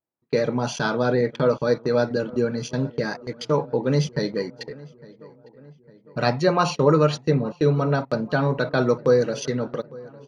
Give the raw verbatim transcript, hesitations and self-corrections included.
કેરમાં સારવાર હેઠળ હોય તેવા દર્દીઓની સંખ્યા એકસો ઓગણીસ થઈ ગઈ છે. રાજ્યમાં સોળ વર્ષથી મોટી ઉંમરના પંચાણું ટકા લોકોએ રસીનો